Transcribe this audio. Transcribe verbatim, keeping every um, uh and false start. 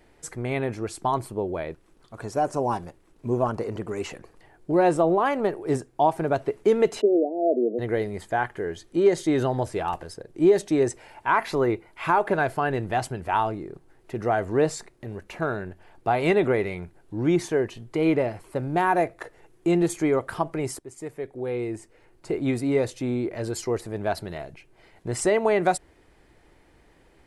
manage responsible way. Okay, so that's alignment. Move on to integration. Whereas alignment is often about the immateriality of integrating these factors, E S G is almost the opposite. E S G is actually, how can I find investment value to drive risk and return by integrating research, data, thematic, industry or company-specific ways to use E S G as a source of investment edge. In the same way investment